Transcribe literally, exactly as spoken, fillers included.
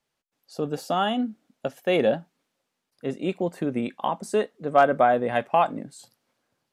So the sine of theta is equal to the opposite divided by the hypotenuse.